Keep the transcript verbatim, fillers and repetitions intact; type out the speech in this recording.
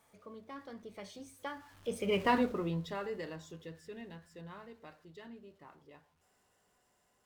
Il Comitato Antifascista e segretario provinciale dell'Associazione Nazionale Partigiani d'Italia.